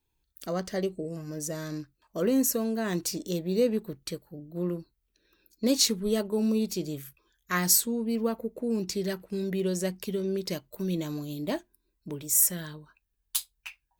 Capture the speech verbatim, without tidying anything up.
awatali kuwummuzaamu olw'ensonga nti ebire bikutte ku ggulu ne kibuyaga omuyitirivu asuubirwa kukuntira ku mbiro za kilomita kkumi na mwenda buli ssaawa.